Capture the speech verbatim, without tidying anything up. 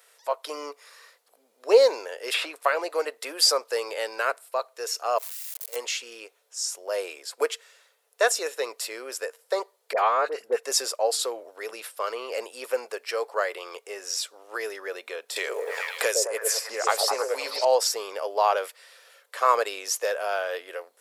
fucking win? Is she finally going to do something and not fuck this up? And she slays. Which, that's the other thing too, is that thank God that this is also really funny, and even the joke writing is really, really good too. Because it's, you know, I've seen, we've all seen a lot of comedies that, uh, you know,